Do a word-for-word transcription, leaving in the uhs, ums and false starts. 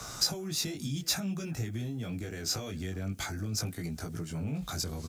서울시의 이창근 대변인 연결해서 이에 대한 반론 성격 인터뷰를 좀 가져가 보겠습니다.